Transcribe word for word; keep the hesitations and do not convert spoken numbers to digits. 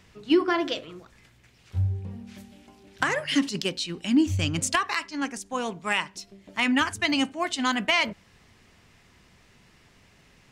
You gotta get me one. I don't have to get you anything, and stop acting like a spoiled brat. I am not spending a fortune on a bed.